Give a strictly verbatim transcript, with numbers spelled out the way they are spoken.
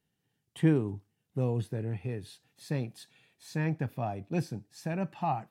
to those that are his saints, sanctified, listen, set apart